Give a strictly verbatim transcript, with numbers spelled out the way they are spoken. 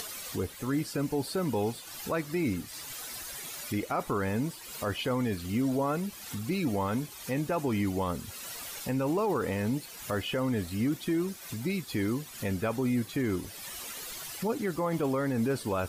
with three simple symbols like these. The upper ends are shown as U one, V one, and W one, and the lower ends are shown as U two, V two, and W two. What you're going to learn in this lesson